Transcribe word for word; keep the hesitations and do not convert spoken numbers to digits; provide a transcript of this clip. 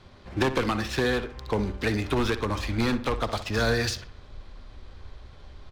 de permanecer con plenitud de conocimiento, capacidades